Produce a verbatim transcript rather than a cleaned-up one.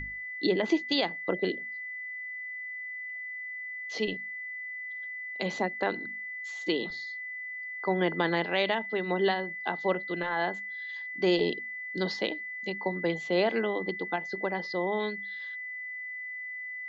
Y él asistía, porque sí, exactamente, sí. Con Hermana Herrera fuimos las afortunadas de, no sé, de convencerlo, de tocar su corazón.